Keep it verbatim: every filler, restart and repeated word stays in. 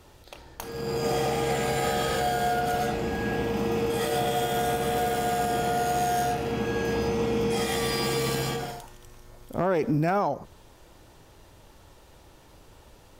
All right, now